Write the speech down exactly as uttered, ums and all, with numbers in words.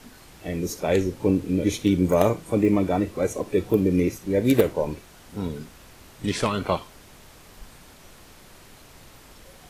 eines Reisekunden geschrieben war, von dem man gar nicht weiß, ob der Kunde im nächsten Jahr wiederkommt. Hm. Nicht so einfach.